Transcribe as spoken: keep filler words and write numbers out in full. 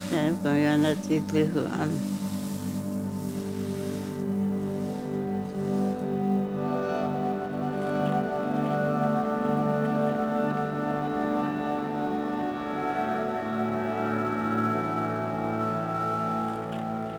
Yani Mariana Tiglihuan.